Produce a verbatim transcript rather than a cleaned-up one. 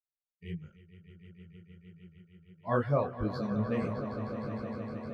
Our help is in the name